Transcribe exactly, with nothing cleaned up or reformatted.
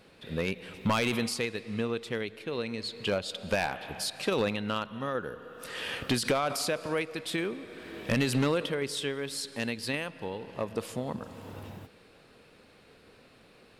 And they might even say that military killing is just that. It's killing and not murder. Does God separate the two? And is military service an example of the former?